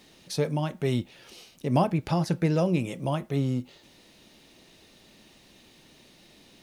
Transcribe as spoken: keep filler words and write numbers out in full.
So it might be, it might be part of belonging. It might be